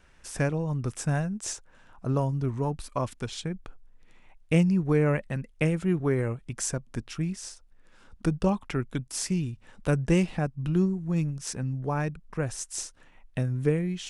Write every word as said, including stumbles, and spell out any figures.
settle on the sands, along the ropes of the ship, anywhere and everywhere except the trees. The doctor could see that they had blue wings and wide breasts and very